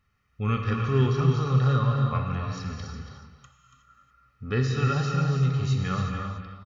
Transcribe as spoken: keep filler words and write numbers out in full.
오늘 백 퍼센트 상승을 하여 마무리했습니다. 매수를 하시는 분이 계시면